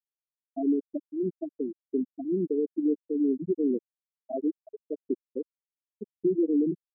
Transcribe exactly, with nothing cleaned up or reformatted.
eine Vereinfachung und eindeutige Formulierungen bei den Aufsichtsrecht Bürgerinnen